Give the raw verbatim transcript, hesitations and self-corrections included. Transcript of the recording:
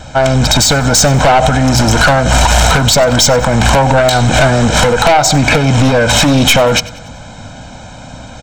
to serve the same properties as the current curbside recycling program, and for the cost to be paid via a fee charged